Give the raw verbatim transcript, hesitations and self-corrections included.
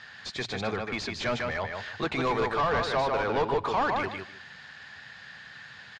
It's just, just another, another piece, piece of junk, junk mail. mail. Looking, Looking over the card, I saw that a local car dealer